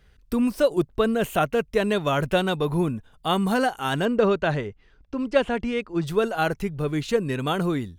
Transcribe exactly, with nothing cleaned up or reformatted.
तुमचं उत्पन्न सातत्याने वाढताना बघून आम्हाला आनंद होत आहे. तुमच्यासाठी एक उज्ज्वल आर्थिक भविष्य निर्माण होईल!